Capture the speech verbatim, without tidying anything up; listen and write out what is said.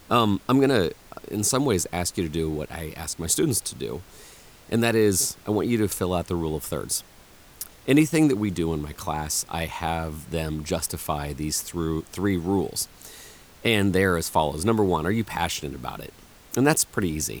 Um, I'm going to, in some ways, ask you to do what I ask my students to do, and that is I want you to fill out the rule of thirds. Anything that we do in my class, I have them justify these through three rules, and they're as follows. Number one, are you passionate about it? And that's pretty easy.